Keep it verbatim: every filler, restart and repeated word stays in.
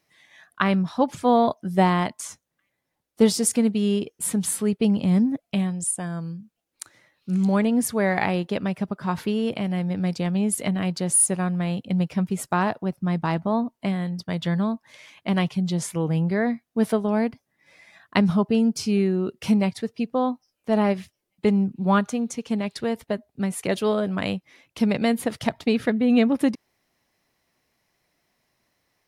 I'm hopeful that there's just going to be some sleeping in and some mornings where I get my cup of coffee and I'm in my jammies and I just sit on my, in my comfy spot with my Bible and my journal, and I can just linger with the Lord. I'm hoping to connect with people that I've been wanting to connect with, but my schedule and my commitments have kept me from being able to do.